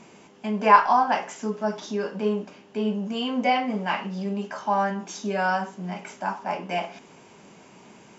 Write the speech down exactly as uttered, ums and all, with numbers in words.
and they are all like super cute they they name them in like unicorn tears and like stuff like that